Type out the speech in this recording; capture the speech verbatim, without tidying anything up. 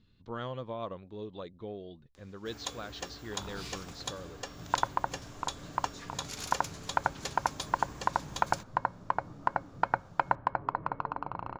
Brown of autumn glowed like gold, and the red splashes here and there burned scarlet.